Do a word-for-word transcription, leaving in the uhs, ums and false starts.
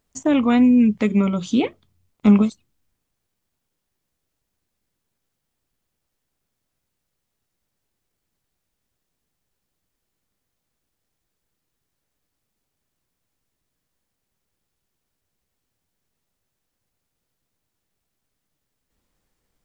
¿Es algo en tecnología? ¿Algo así?